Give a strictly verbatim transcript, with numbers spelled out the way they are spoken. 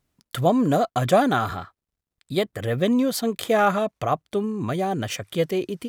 त्वं न अजानाः यत् रेवेन्यूसङ्ख्याः प्राप्तुं मया न शक्यते इति?